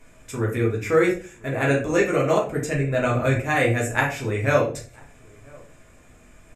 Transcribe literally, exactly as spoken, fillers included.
to reveal the truth, and, and believe it or not, pretending that I'm okay has actually helped.